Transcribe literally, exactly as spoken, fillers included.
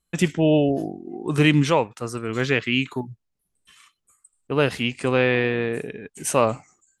É tipo o Dream Job, estás a ver? O gajo é rico, ele é rico, ele é, sei lá,